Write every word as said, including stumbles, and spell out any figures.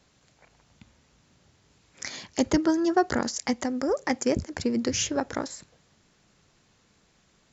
Это был не вопрос, это был ответ на предыдущий вопрос.